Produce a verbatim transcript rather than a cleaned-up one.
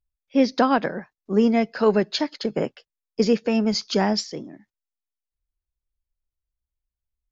His daughter, Lena Kovačević, is a famous jazz singer.